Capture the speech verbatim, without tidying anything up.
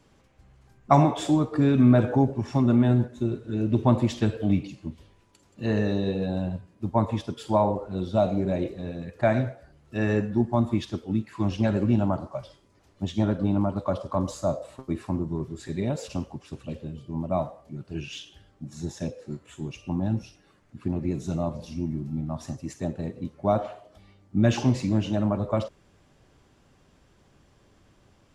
Há uma pessoa que me marcou profundamente uh, do ponto de vista político. Uh, do ponto de vista pessoal, uh, já direi uh, quem. Uh, do ponto de vista político, foi o engenheiro Adelino Amar da Costa. O engenheiro Adelino Amar da Costa, como se sabe, foi fundador do C D S, junto com o professor Freitas do Amaral e outras dezassete pessoas, pelo menos. E foi no dia dezanove de julho de mil novecentos e setenta e quatro. Mas conheci o engenheiro Amar da Costa